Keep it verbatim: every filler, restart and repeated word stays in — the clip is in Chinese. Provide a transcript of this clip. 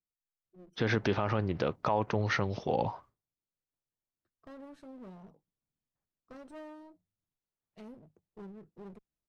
就是比方说你的高中生活。高中生活，高中，哎，我不我不